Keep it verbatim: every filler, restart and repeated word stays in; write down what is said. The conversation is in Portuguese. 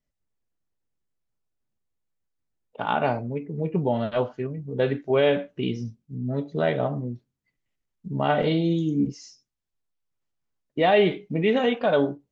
Cara, muito, muito bom, né? O filme, o Deadpool é peso, muito legal mesmo. Mas, e aí, me diz aí, cara,